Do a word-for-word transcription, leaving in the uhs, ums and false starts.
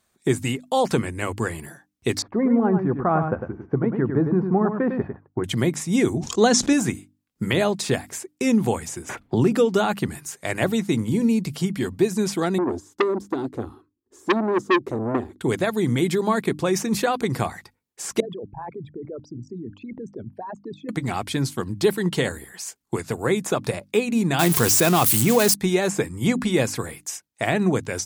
is the ultimate no-brainer. It streamlines your processes to make your business more efficient, which makes you less busy. Mail checks, invoices, legal documents, and everything you need to keep your business running with Stamps dot com. Seamlessly connect with every major marketplace and shopping cart. Schedule package pickups and see your cheapest and fastest shipping options from different carriers, with rates up to eighty-nine percent off U S P S and U P S rates. And with the